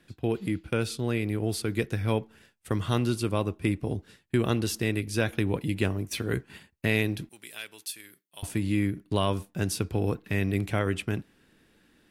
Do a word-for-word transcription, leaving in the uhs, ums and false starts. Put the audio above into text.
support you personally, and you also get the help from hundreds of other people who understand exactly what you're going through and will be able to offer you love and support and encouragement.